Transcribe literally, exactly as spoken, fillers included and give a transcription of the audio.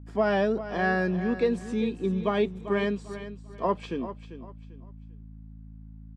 file and you can see invite friends option.